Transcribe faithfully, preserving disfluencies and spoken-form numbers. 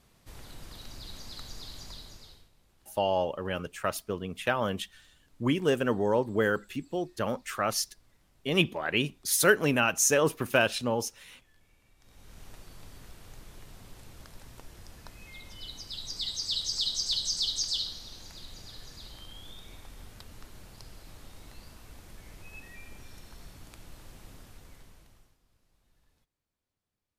Fall around the trust building challenge. We live in a world where people don't trust anybody, certainly not sales professionals.